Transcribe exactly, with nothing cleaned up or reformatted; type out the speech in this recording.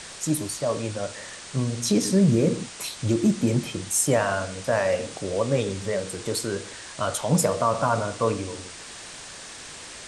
基础效益呢，嗯，其实也有一点挺像在国内这样子，就是啊、呃、从小到大呢都有